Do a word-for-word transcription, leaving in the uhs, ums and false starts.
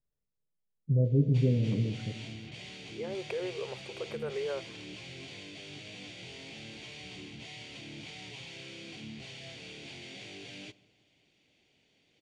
ده بعيد ازاي يعني ايه مش فاهم. يعني كان بيبقى محطوطة كده اللي هي